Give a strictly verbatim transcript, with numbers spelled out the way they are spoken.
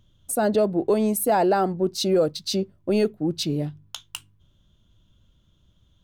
Obasanjo bụ onyeisiala mbụ chịrị ọchịchị onye kwuo uche ya.